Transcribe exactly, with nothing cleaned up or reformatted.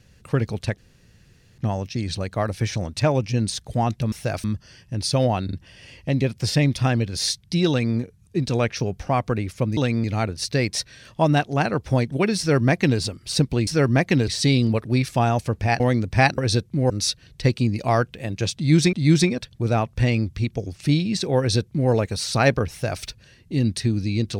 critical technologies like artificial intelligence, quantum theft, and so on. And yet at the same time, it is stealing intellectual property from the United States. On that latter point, what is their mechanism? Simply is their mechanism seeing what we file for patent, the patent, or is it more taking the art and just using using it without paying people fees, or is it more like a cyber theft into the intellectual